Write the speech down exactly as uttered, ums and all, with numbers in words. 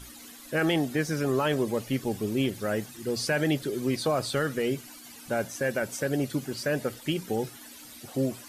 I mean, this is in line with what people believe, right? Those seventy-two, we saw a survey that said that seventy-two percent of people who